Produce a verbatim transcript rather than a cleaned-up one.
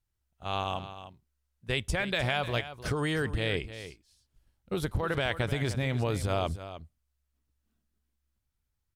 Um, they tend they to have, to like, have like career, career days. days. There was a quarterback, was a quarterback I think his name I think was, his name was uh,